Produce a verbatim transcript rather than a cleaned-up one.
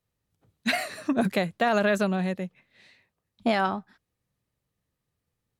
Okei, okay, täällä resonoi heti. Joo.